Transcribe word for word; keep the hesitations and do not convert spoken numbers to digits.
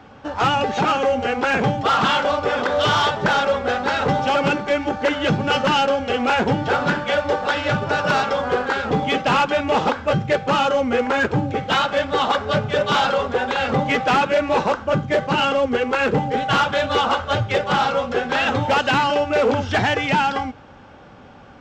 आबशारों में मैं हूँ, पहाड़ों में हूँ, आबशारों में मैं हूँ, चमन के मुकय्यफ नज़ारों में मैं हूँ, चमन के मुकय्यफ नज़ारों में मैं हूँ, किताबे मोहब्बत के पारों में मैं हूँ, किताबे मोहब्बत के पारों में मैं हूँ, किताबे मोहब्बत के पारों में मैं हूँ, किताबे मोहब्बत के पारों में मैं हूँ, गदाओं में हूँ, शहरियारों